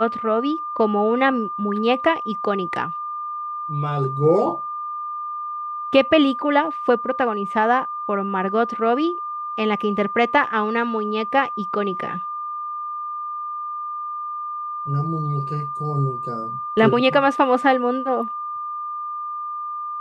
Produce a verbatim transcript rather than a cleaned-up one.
Robbie como una muñeca icónica? Margot. ¿Qué película fue protagonizada por Margot Robbie en la que interpreta a una muñeca icónica? Una muñeca icónica. La muñeca más famosa del mundo.